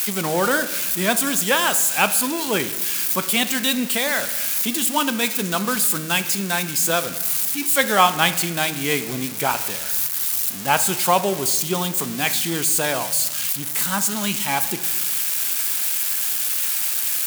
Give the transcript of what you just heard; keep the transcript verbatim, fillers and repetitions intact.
give an order? The answer is yes, absolutely. But Cantor didn't care. He just wanted to make the numbers for nineteen ninety-seven. He'd figure out nineteen ninety-eight when he got there. And that's the trouble with stealing from next year's sales. You constantly have to